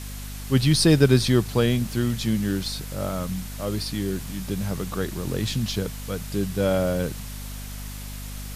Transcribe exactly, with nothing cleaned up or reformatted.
Would you say that as you were playing through juniors, um, obviously you're, you didn't have a great relationship, but did uh,